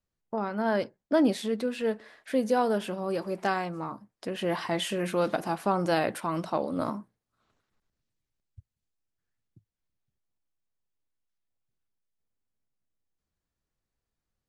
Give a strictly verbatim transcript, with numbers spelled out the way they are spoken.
哇，那那你是就是睡觉的时候也会戴吗？就是还是说把它放在床头呢？